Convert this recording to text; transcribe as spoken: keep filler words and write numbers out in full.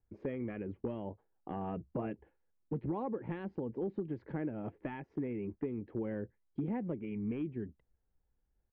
saying that as well. Uh, but with Robert Hassel, it's also just kind of a fascinating thing to where he had like a major